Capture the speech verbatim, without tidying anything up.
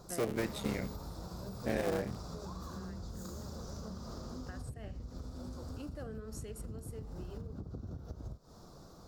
Sorvetinho. É. Tá certo. Então, eu não sei se você viu.